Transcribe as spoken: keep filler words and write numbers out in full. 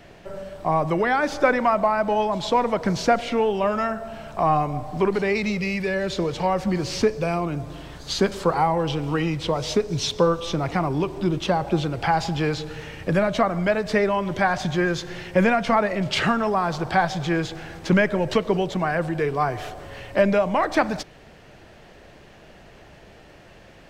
Uh, the way I study my Bible, I'm sort of a conceptual learner, um, a little bit of A D D there, so it's hard for me to sit down and sit for hours and read. So I sit in spurts and I kind of look through the chapters and the passages, and then I try to meditate on the passages, and then I try to internalize the passages to make them applicable to my everyday life. And uh, Mark chapter